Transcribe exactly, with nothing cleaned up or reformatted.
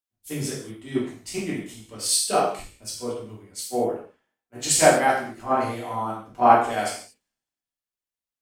things that we do continue to keep us stuck as opposed to moving us forward. I just had Matthew McConaughey on the podcast